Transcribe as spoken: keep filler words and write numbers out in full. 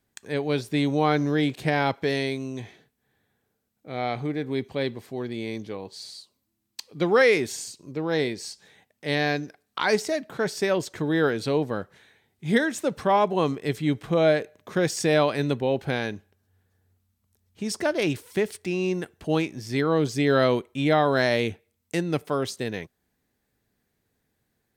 it was the one recapping. Uh, who did we play before the Angels? The Rays. The Rays. And I said Chris Sale's career is over. Here's the problem if you put Chris Sale in the bullpen. He's got a fifteen point oh oh E R A in the first inning.